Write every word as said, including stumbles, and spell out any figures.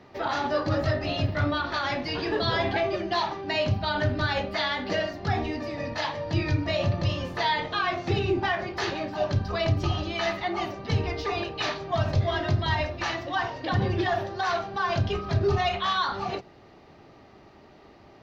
Father was a bee from a hive. Do you mind? Can you not make fun of my dad? Cause when you do that, you make me sad. I've been married to him for twenty years, and this bigotry, it was one of my fears. Why can't you just love my kids for who they are?